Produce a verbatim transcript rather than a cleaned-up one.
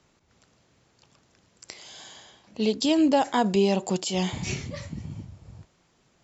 легенда о беркуте